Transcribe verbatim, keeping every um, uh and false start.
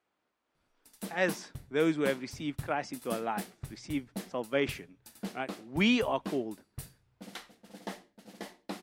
As those who have received Christ into our life, received salvation, right? We are called